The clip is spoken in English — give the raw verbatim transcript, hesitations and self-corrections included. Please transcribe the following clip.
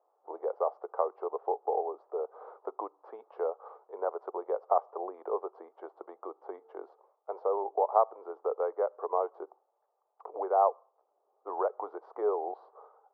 gets asked to coach other footballers. The, the good teacher inevitably gets asked to lead other teachers to be good teachers. And so what happens is that they get promoted without the requisite skills